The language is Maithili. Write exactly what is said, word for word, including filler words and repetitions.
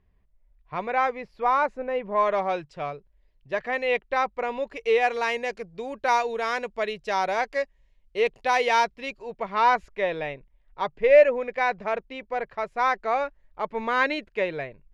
हमरा विश्वास नहि भऽ रहल छल जखन एकटा प्रमुख एयरलाइनक दूटा उड़ान परिचारक एकटा यात्रीक उपहास कयलनि आ फेर हुनका धरती पर खसा कऽ अपमानित कयलनि।